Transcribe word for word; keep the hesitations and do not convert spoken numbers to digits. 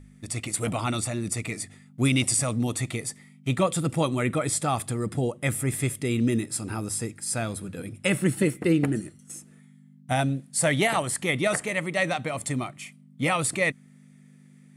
The tickets, we're behind on selling the tickets. We need to sell more tickets. He got to the point where he got his staff to report every fifteen minutes on how the sales were doing. Every fifteen minutes. Um, so yeah, I was scared. Yeah, I was scared every day that bit off too much. Yeah, I was scared.